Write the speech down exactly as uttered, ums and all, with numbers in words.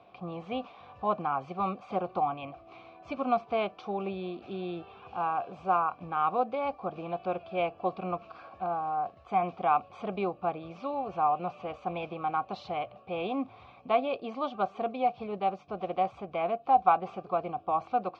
knjizi pod nazivom Serotonin. Sigurno ste čuli i a, za navode koordinatorke Kulturnog a, centra Srbije u Parizu za odnose sa medijima Nataše Pejin, da je izložba Srbija hiljadu devetsto devedeset deveta. dvadeset godina posle, dok